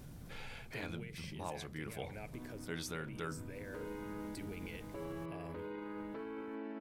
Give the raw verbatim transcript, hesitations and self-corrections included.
Man, the, the models are beautiful. Out, not because they're just they're they're there doing it. Um,